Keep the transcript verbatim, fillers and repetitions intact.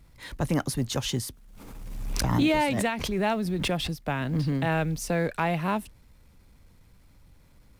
But I think that was with Josh's band. Yeah, exactly. That was with Josh's band. Mm-hmm. Um, so I have